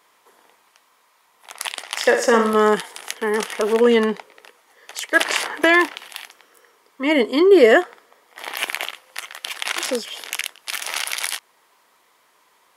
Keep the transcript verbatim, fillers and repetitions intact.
It's got some uh, I don't know, Herolian script there. Made in India. This is